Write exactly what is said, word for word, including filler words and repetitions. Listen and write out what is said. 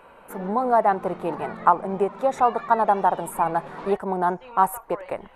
мың адам тіркелген, ал індетке шалдыққан адамдардың саны екі мыңнан асып кеткен.